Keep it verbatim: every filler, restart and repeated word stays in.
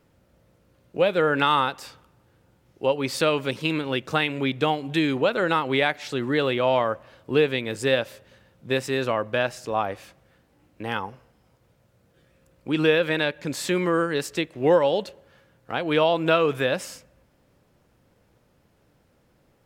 Whether or not what we so vehemently claim we don't do, whether or not we actually really are living as if this is our best life now. We live in a consumeristic world, right? We all know this.